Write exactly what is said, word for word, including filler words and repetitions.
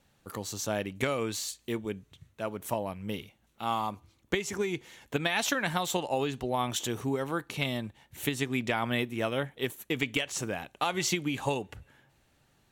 Historical Society goes, it would that would fall on me. Um, basically, the master in a household always belongs to whoever can physically dominate the other, if if it gets to that. Obviously, we hope